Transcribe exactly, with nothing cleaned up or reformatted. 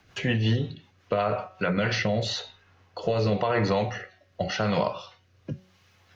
suivi par la malchance, croisant par exemple en chat noir.